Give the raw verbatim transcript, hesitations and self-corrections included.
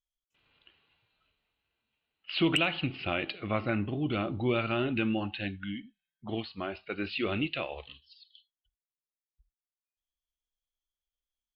Zur gleichen Zeit war sein Bruder Guerin de Montaigu Großmeister des Johanniterordens.